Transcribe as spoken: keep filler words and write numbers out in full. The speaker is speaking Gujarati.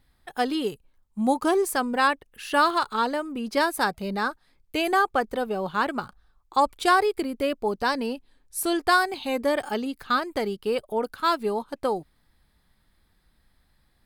અલીએ મુઘલ સમ્રાટ શાહ આલમ બીજા સાથેના તેના પત્રવ્યવહારમાં ઔપચારિક રીતે પોતાને સુલતાન હૈદર અલી ખાન તરીકે ઓળખાવ્યો હતો.